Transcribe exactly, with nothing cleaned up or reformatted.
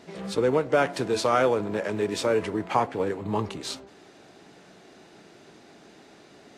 So they went back to this island and they decided to repopulate it with monkeys.